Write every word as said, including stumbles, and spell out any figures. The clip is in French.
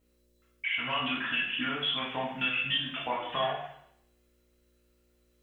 Chemin de Crépieux, soixante-neuf mille trois cents